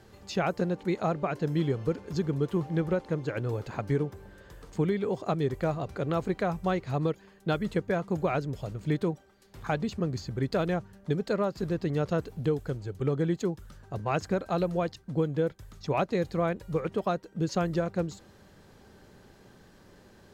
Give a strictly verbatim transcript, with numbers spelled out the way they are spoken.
تشعة نتبي أربعة مليون بر زقمتو نبرات كم زعنوة تحبيرو فولي لأخ أمريكا أبكرنا أفريكا مايك هامر نابي تبيع كوكو عز مخالفليتو حديث منقس بريطانيا نمترات سدتنياتات دو كم زبلو قليتو أب معسكر ألم واج غوندر شوعات إيرتراين بعتقات بسانجا كمز